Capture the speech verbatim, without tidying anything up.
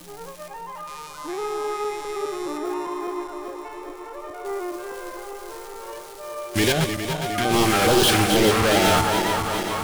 Mira, mira, no, no, la verdad que es una locura.